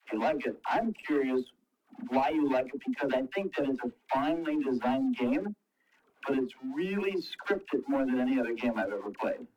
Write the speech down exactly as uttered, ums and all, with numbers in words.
if you like it. I'm curious why you like it, because I think that it's a finely designed game, but it's really scripted more than any other game I've ever played.